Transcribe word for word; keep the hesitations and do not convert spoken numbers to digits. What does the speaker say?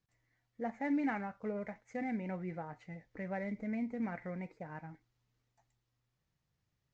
La femmina ha una colorazione meno vivace, prevalentemente marrone chiara.